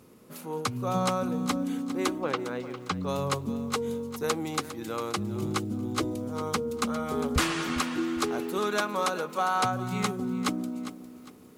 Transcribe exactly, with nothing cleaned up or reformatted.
For calling, babe, when are you come? Tell me if you don't know. Uh, uh. I told them all about you.